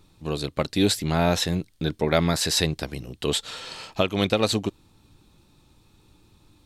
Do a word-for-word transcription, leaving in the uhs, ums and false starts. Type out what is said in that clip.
del partido estimadas en el programa sesenta minutos. Al comentar la sub